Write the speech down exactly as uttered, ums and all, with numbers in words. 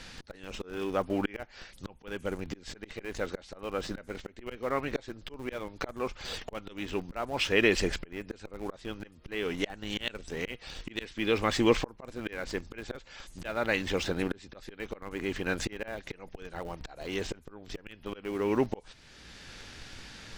años de deuda pública no puede permitirse ligerezas gastadoras y la perspectiva económica se enturbia, don Carlos, cuando vislumbramos seres, expedientes de regulación de empleo, ya ni ERTE, ¿eh? y despidos masivos por parte de las empresas, dada la insostenible situación económica y financiera que no pueden aguantar. Ahí es el pronunciamiento del Eurogrupo.